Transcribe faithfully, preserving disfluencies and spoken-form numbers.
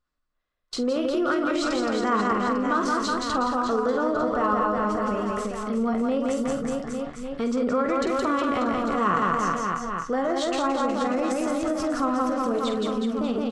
To make you understand that, we must talk a little about earthquakes and what makes them. And in order to find out that, let us try the very simplest cause of which we can think.